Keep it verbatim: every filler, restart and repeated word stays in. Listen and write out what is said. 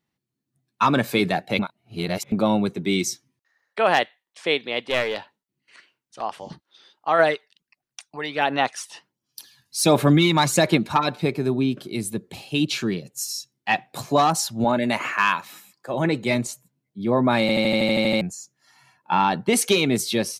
I'm going to fade that pick. I'm going with the Bees. Go ahead. Fade me. I dare you. It's awful. All right. What do you got next? So for me, my second pod pick of the week is the Patriots at plus one and a half going against your Miami. Uh, this game is just